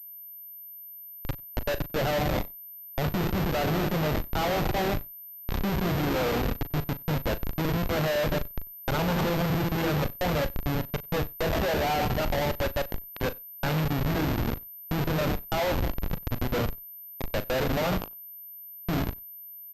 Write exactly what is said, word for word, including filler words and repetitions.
to help. I want you to think about who's the most powerful superhero you think that's in your head. And I'm going to go into you in the corner. That's what I've done all, but that's good. I need to use who's the most powerful superhero. Is that better one?